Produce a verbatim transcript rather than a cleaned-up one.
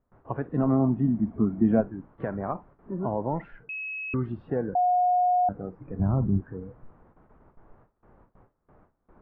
En fait, énormément de villes disposent déjà de caméras. Mmh. En revanche, le logiciel intéresse ces caméras, donc... Euh,